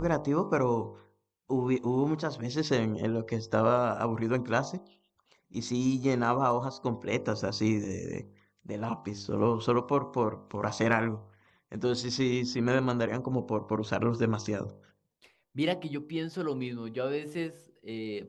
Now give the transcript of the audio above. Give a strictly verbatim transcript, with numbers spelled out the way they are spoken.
creativo, pero hubi- hubo muchas veces en, en lo que estaba aburrido en clase y sí llenaba hojas completas así de, de, de lápiz, solo, solo por, por, por hacer algo. Entonces sí, sí, sí me demandarían como por, por usarlos demasiado. Mira que yo pienso lo mismo. Yo a veces, eh,